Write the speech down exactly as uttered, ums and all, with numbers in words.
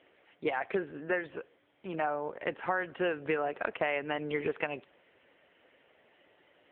Yeah, because there's, you know, it's hard to be like, okay, and then you're just going to